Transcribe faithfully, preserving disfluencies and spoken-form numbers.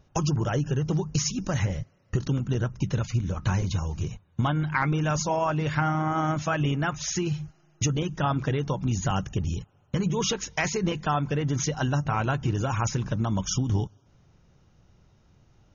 और जो बुराई करे तो वो इसी पर है, फिर तुम अपने रब की तरफ ही लौटाए जाओगे। मन अमिला सालिहान फलिनफ्सिह, जो नेक काम करे तो अपनी जात के लिए, यानी जो शख्स ऐसे नेक काम करे जिनसे अल्लाह ताला की रजा हासिल करना मकसूद हो,